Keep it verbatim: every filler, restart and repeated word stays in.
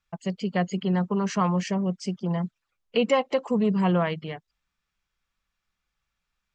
আচ্ছা, ঠিক আছে কিনা, কোনো সমস্যা হচ্ছে কিনা। এটা একটা খুবই ভালো আইডিয়া।